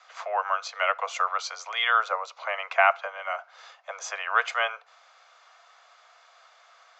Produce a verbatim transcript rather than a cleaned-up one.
for emergency medical services leaders. I was a planning captain in a in the city of Richmond.